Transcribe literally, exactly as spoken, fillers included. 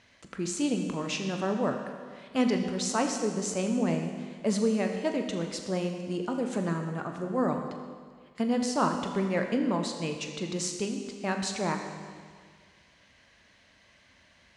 the preceding portion of our work, and in precisely the same way as we have hitherto explained the other phenomena of the world, and have sought to bring their inmost nature to distinct, abstract,